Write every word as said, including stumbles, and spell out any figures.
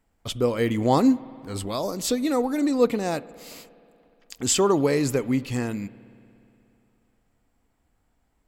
House Bill eighty-one as well. And so, you know, we're going to be looking at the sort of ways that we can